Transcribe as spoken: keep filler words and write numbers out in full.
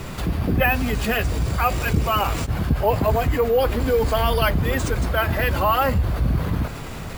down your chest, up and far. I want you to walk into a bar like this, it's about head high.